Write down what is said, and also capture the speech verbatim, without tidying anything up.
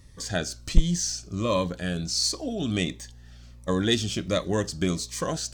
has peace, love, and soulmate. A relationship that works builds trust,